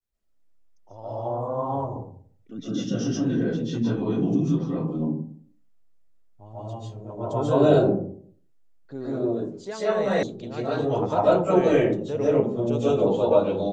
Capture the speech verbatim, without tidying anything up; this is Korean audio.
아, 저 진짜 추천드려요. 진짜 거기 너무 좋더라고요. 아, 좋습니다. 아, 아, 저는 그 그 치앙마이에 있긴 하지만 바다 쪽을 제대로 본 적이 없어가지고